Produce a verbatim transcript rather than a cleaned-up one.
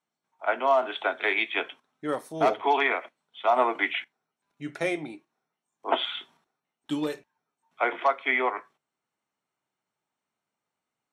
I don't understand. Hey, idiot. You're a fool. Not cool here. Son of a bitch. You pay me. Oops. Do it. I fuck you, you're...